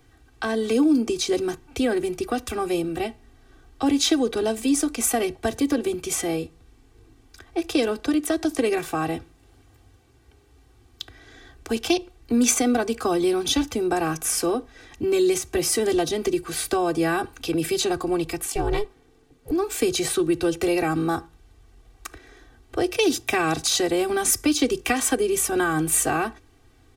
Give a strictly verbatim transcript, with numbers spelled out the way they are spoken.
Alle undici del mattino del ventiquattro novembre ho ricevuto l'avviso che sarei partito il ventisei e che ero autorizzato a telegrafare. Poiché mi sembra di cogliere un certo imbarazzo nell'espressione dell'agente di custodia che mi fece la comunicazione, non feci subito il telegramma. Poiché il carcere è una specie di cassa di risonanza